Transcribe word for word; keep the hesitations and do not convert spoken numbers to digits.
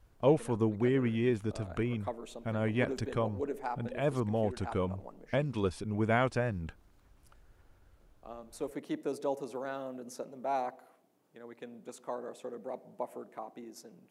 Oh, for the weary years that have been, and are yet to come, and ever more to come, endless and without end. Um, so if we keep those deltas around and send them back, you know, we can discard our sort of buffered copies and